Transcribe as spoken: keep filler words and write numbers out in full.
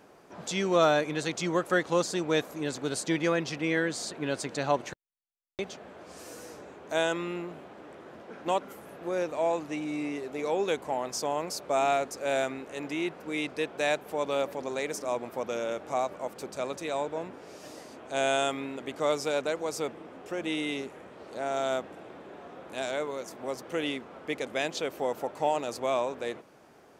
Do you, uh, you know, like, do you work very closely with, you know, with the studio engineers, you know, it's like to help train? Um, not with all the the older Korn songs, but um, indeed we did that for the for the latest album, for the Path of Totality album, um, because uh, that was a pretty uh, it was was a pretty big adventure for for Korn as well. They